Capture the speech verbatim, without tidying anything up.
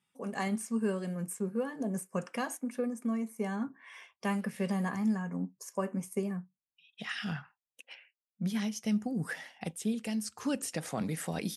Und allen Zuhörerinnen und Zuhörern deines Podcasts ein schönes neues Jahr. Danke für deine Einladung. Es freut mich sehr. Ja, wie heißt dein Buch? Erzähl ganz kurz davon, bevor ich